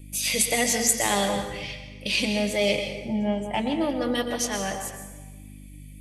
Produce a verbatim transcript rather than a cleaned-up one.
si está asustado, no sé, no, a mí no, no me ha pasado eso.